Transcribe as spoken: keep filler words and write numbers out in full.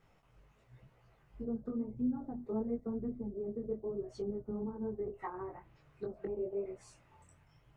Los tunecinos actuales son descendientes de poblaciones nómadas del Sahara, los bereberes.